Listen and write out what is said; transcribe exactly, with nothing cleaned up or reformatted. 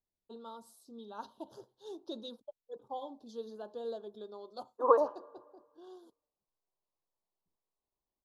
tellement similaires que des fois, je me trompe puis je les appelle avec le nom de l'autre. Ouais.